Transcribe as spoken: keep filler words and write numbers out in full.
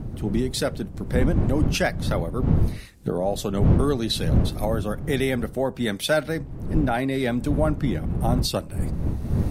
It will be accepted for payment. No checks, however. There are also no early sales. Hours are eight a.m. to four p.m. Saturday and nine a.m. to one p.m. on Sunday.